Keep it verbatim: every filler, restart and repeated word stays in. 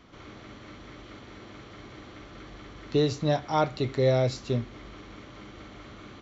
песня artik и asti